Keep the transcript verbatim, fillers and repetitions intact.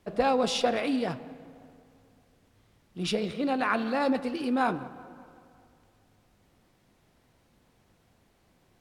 الفتاوى الشرعية لشيخنا العلامة الإمام